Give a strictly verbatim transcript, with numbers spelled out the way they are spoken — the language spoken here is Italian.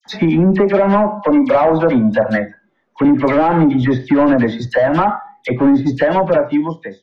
si integrano con i browser internet, con i programmi di gestione del sistema e con il sistema operativo stesso.